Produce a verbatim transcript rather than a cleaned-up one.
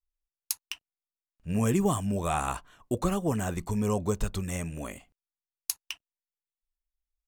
Mweri wa Mugaa ũkoragwo na thikũ mĩrongo ĩtatũ na ĩmwe.